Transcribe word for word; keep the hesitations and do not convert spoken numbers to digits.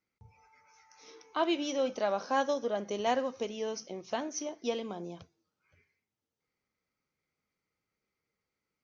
Ha vivido y trabajado durante largos períodos en Francia y Alemania.